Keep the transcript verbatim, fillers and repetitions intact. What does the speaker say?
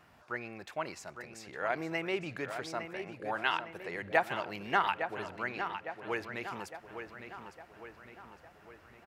bringing the twenty-somethings here. I mean, they may be good for something or not, but they are definitely not what is bringing, what is making this, what is making this, what is making this.